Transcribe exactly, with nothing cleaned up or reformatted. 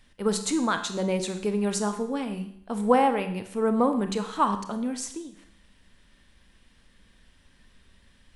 It was too much in the nature of giving yourself away, of wearing for a moment your heart on your sleeve.